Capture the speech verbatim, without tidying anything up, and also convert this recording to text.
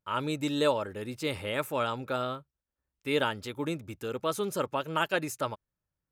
आमी दिल्ले ऑर्डरीचें हें फळ आमकां? ते रांदचेकूडींत भितर पासून सरपाक नाका दिसता म्हाका.